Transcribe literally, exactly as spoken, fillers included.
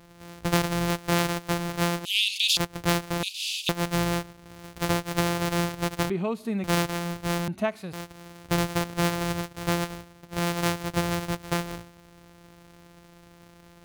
Be hosting the in Texas.